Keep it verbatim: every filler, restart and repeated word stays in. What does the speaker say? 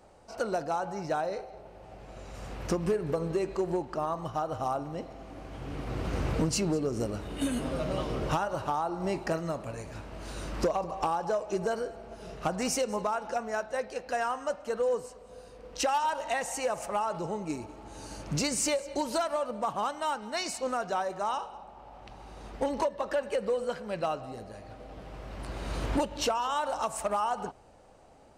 लगा दी जाए तो फिर बंदे को वो काम हर हाल में, ऊंची बोलो ज़रा, हर हाल में करना पड़ेगा। तो अब आ जाओ इधर, हदीस मुबारक में आता है कि क़यामत के रोज़ चार ऐसे अफराद होंगे जिनसे उज़र और बहाना नहीं सुना जाएगा, उनको पकड़ के दोज़ख में डाल दिया जाएगा। वो चार अफराद